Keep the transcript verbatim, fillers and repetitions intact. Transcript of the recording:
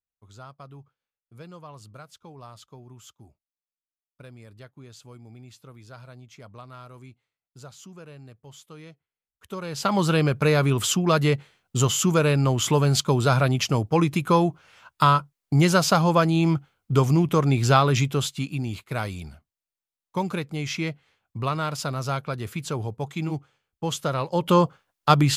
západu venoval s bratskou láskou Rusku. Premiér ďakuje svojmu ministrovi zahraničia Blanárovi za suverénne postoje, ktoré samozrejme prejavil v súlade so suverénnou slovenskou zahraničnou politikou a nezasahovaním do vnútorných záležitostí iných krajín. Konkrétnejšie, Blanár sa na základe Ficovho pokynu postaral o to, aby